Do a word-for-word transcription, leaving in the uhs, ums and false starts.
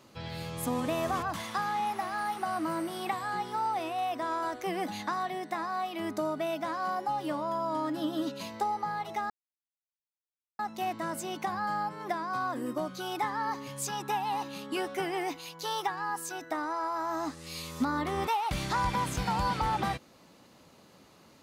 それは会えないまま未来を描くアルタイルとベガのように止まりかけた時間が動き出してゆく気がした。まるで裸足のまま